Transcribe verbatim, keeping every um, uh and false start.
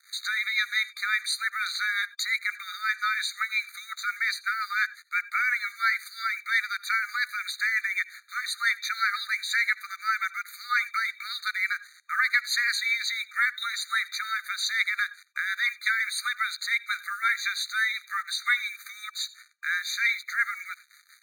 Stevie, a mid-game slippers uh, taken behind those swinging thoughts and Miss Nala, but burning away Flying B to the turn, left them standing. Post left Chai holding second for the moment, but Flying B bolted in. I reckon Sassy as he grabbed loose left Chai for second. Uh, then came Slippers Tick with Ferocious Steve from Swinging Thoughts. Uh, she's driven with